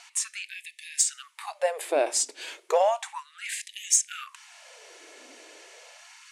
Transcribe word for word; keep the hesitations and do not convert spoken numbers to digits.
to the other person and put them first, God will lift us up.